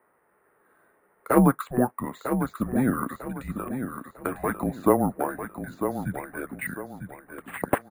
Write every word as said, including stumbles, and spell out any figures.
Alex Marcos is the mayor of Medina, and Michael Sauerwein is the city manager.